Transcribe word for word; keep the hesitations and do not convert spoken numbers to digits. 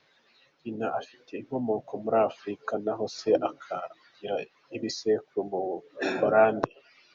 Nyina afite inkomoko muri Afurika naho se akagira ibisekuru mu Buholandi.